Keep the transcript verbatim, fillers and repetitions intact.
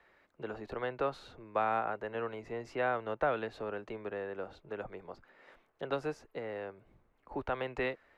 de los instrumentos va a tener una incidencia notable sobre el timbre de los, de los mismos. Entonces, eh, justamente